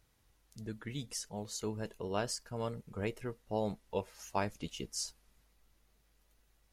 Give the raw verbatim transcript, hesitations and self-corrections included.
The Greeks also had a less common Greater Palm of five digits.